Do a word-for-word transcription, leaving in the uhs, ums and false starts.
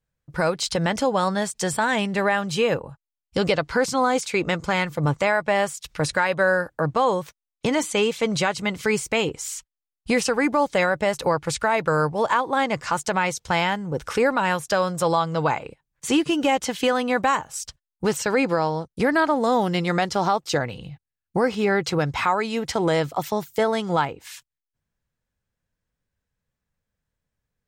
approach to mental wellness designed around you. You'll get a personalized treatment plan from a therapist, prescriber, or both in a safe and judgment-free space. Your Cerebral therapist or prescriber will outline a customized plan with clear milestones along the way, so you can get to feeling your best. With Cerebral, you're not alone in your mental health journey. We're here to empower you to live a fulfilling life.